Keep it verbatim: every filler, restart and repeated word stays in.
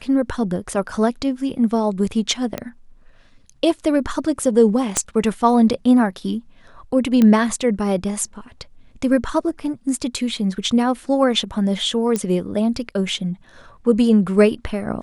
African republics are collectively involved with each other. If the republics of the West were to fall into anarchy or to be mastered by a despot, the republican institutions which now flourish upon the shores of the Atlantic Ocean would be in great peril.